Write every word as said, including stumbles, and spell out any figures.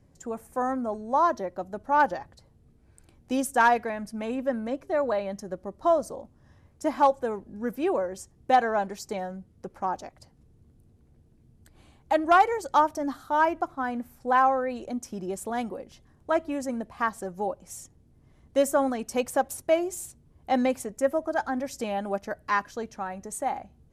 to affirm the logic of the project. These diagrams may even make their way into the proposal to help the reviewers better understand the project. And writers often hide behind flowery and tedious language, like using the passive voice. This only takes up space and makes it difficult to understand what you're actually trying to say.